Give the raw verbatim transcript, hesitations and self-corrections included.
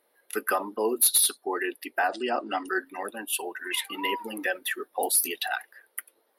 The gunboats supported the badly outnumbered Northern soldiers, enabling them to repulse the attack.